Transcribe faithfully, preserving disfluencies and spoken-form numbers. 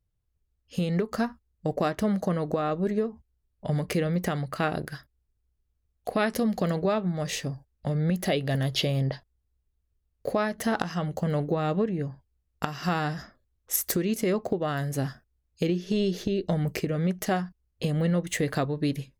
Hinduka okwate omukono gwa buryo omu kilomita mukaaga. Kwata omukono gwa bumosho omu mita igana cyenda. Kwata aha mukono gwa buryo aha siturite y'okubanza eri hihi omu kilomita emwe n'obucweka bubiri.